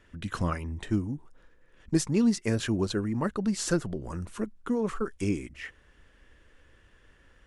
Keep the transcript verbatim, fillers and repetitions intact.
declined too. Miss Neely's answer was a remarkably sensible one for a girl of her age.